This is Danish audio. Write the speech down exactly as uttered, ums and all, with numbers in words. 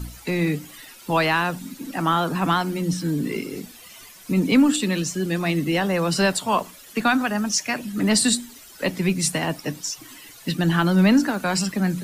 øh, hvor jeg er meget, har meget min, sådan, øh, min emotionelle side med mig ind i det, jeg laver. Så jeg tror, det går ind på, hvordan man skal. Men jeg synes, at det vigtigste er, at, at hvis man har noget med mennesker at gøre, så skal man